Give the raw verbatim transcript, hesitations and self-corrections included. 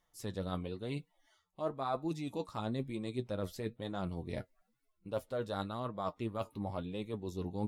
سے جگہ مل گئی اور بابو جی کو کھانے پینے کی طرف سے اطمینان ہو گیا۔ دفتر جانا اور باقی وقت محلے کے بزرگوں